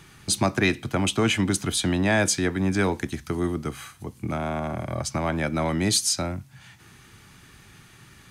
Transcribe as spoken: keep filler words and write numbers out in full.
смотреть, потому что очень быстро все меняется. Я бы не делал каких-то выводов вот на основании одного месяца.